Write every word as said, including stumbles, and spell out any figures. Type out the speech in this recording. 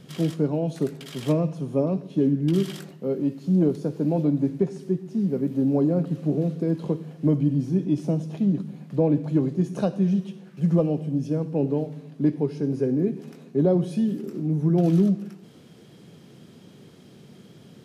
conférence vingt vingt qui a eu lieu euh, et qui euh, certainement donne des perspectives avec des moyens qui pourront être mobilisés et s'inscrire dans les priorités stratégiques du gouvernement tunisien pendant les prochaines années. Et là aussi, nous voulons, nous,